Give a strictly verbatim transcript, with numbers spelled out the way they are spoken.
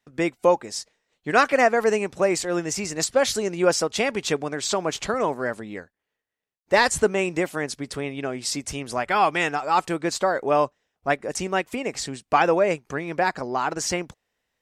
a big focus. You're not going to have everything in place early in the season, especially in the U S L Championship when there's so much turnover every year. That's the main difference between, you know, you see teams like, oh, man, off to a good start. Well, like a team like Phoenix, who's, by the way, bringing back a lot of the same.